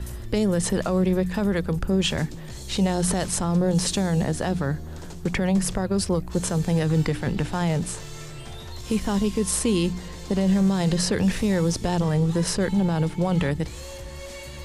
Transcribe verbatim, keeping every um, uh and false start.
Baylis had already recovered her composure. She now sat somber and stern as ever, returning Spargo's look with something of indifferent defiance. He thought he could see that in her mind a certain fear was battling with a certain amount of wonder that